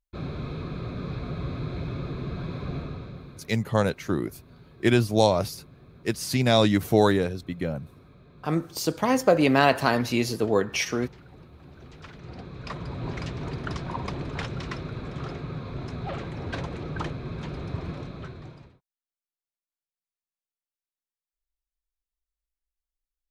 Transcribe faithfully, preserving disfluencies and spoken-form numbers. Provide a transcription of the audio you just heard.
It's incarnate truth. It is lost. Its senile euphoria has begun. I'm surprised by the amount of times he uses the word truth.